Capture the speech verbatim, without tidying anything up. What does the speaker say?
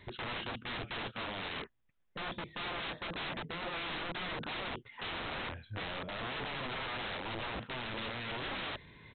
construction project all right. Thank you so much. So glad to be here. I'm doing great. Yes, well, I'm doing all right. I'm doing fine.